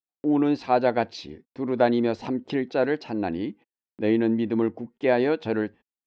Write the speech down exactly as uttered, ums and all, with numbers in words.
우는 사자같이 두루다니며 삼킬 자를 찾나니 너희는 믿음을 굳게 하여 저를